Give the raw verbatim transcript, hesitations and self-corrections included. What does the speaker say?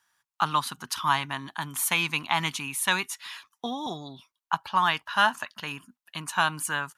a lot of the time and, and saving energy. So it's all applied perfectly in terms of